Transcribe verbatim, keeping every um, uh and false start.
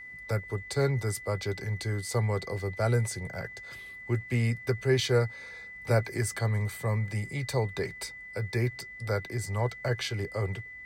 that would turn this budget into somewhat of a balancing act would be the pressure that is coming from the e-toll debt, a debt that is not actually owned